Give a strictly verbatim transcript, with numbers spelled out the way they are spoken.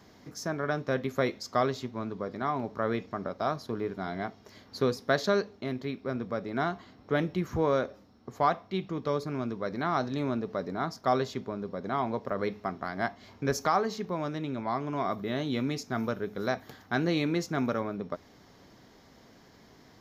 Six hundred and thirty five scholarship வந்து பார்த்திங்கன்னா அவங்க ப்ரொவைட் பண்ணுறதா சொல்லியிருக்காங்க. ஸோ ஸ்பெஷல் என்ட்ரி வந்து பார்த்திங்கன்னா twenty four forty two thousand வந்து பார்த்திங்கன்னா அதுலேயும் வந்து பார்த்திங்கன்னா ஸ்காலர்ஷிப் வந்து பார்த்திங்கன்னா அவங்க ப்ரொவைட் பண்ணுறாங்க. இந்த ஸ்காலர்ஷிப்பை வந்து நீங்கள் வாங்கணும் அப்படின்னா எம்இஎஸ் நம்பர் இருக்குல்ல, அந்த எம்இஎஸ் நம்பரை வந்து